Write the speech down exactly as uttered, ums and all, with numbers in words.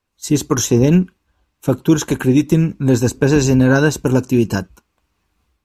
Si és procedent, factures que acreditin les despeses generades per l'activitat.